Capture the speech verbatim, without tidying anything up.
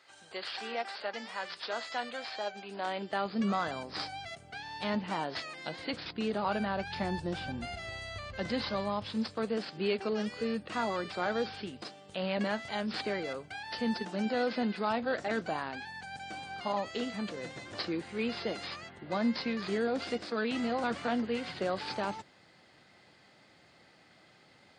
This C X seven has just under seventy-nine thousand miles and has a six-speed automatic transmission. Additional options for this vehicle include power driver's seat, A M F M stereo, tinted windows and driver airbag. Call eight hundred, two three six, one two zero six or email our friendly sales staff.